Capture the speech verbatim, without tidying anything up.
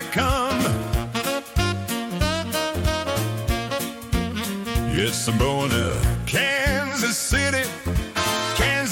come. Yes, I'm going to Kansas City.